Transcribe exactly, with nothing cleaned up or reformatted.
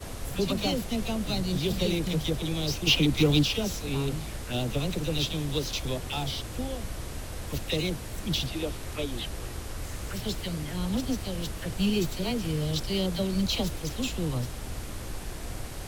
Ну, чудесная компания. Ехали, как я понимаю, слушали первый час, и э, давай тогда начнем вот с чего. А что повторять учителя в поездке? Послушайте, а можно скажу, что так не лезьте ради, что я довольно часто слушаю вас?